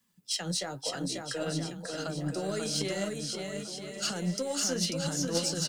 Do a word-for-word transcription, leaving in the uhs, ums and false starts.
乡下管理跟很多一些很多事情很多事情